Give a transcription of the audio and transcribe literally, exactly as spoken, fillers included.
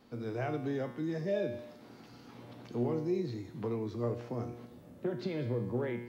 And it had to be up in your head. It wasn't easy, but it was a lot of fun. thirteeners were great.